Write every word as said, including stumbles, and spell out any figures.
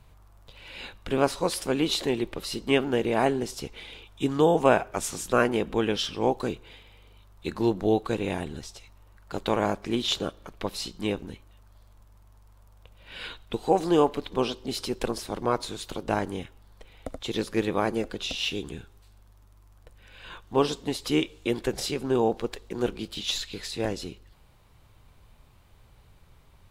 Превосходство личной или повседневной реальности и новое осознание более широкой и глубокой реальности, которая отлична от повседневной. Духовный опыт может нести трансформацию страдания через горевание к очищению. Может нести интенсивный опыт энергетических связей.